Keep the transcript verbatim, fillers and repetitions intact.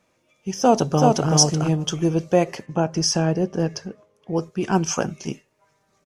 He thought about, thought about asking him to give it back, but decided that would be unfriendly.